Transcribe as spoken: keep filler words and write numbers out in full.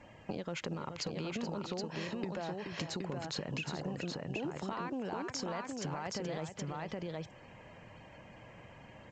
ihre Stimme abzugeben und so über die Zukunft zu entscheiden. In Umfragen lag zuletzt weiter die Rechte weiter die Rechte